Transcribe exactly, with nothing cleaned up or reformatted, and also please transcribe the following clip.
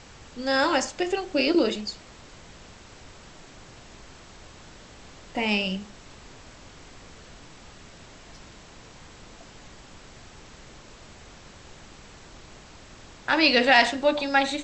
Não, é super tranquilo, gente. Tem. Amiga, eu já acho um pouquinho mais